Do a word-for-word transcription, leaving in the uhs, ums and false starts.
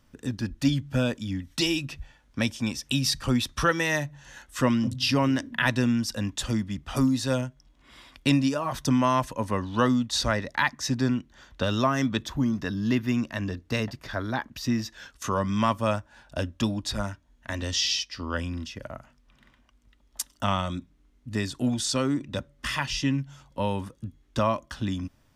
the deeper you dig, making its East Coast premiere from John Adams and Toby Poser. In the aftermath of a roadside accident, the line between the living and the dead collapses for a mother, a daughter, and a stranger. Um, there's also the passion of Darkly